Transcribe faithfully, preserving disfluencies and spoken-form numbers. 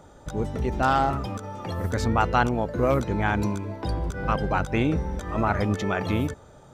kita berkesempatan ngobrol dengan Pak Bupati Omar Heni Jumadi.